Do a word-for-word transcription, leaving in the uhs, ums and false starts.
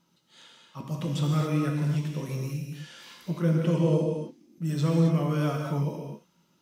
A potom sa narodí ako nikto iný. Okrem toho je zaujímavé, ako